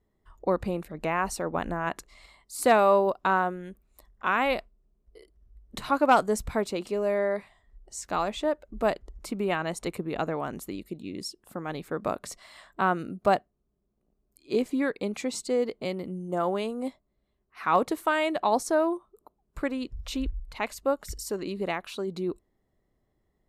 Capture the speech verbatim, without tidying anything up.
or paying for gas or whatnot. So um, I talk about this particular scholarship, but to be honest, it could be other ones that you could use for money for books. Um, but if you're interested in knowing how to find also pretty cheap textbooks so that you could actually do